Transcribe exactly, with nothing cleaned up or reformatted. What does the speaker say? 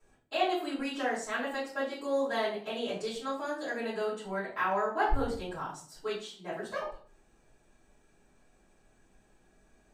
And if we reach our sound effects budget goal, then any additional funds are going to go toward our web hosting costs, which never stop.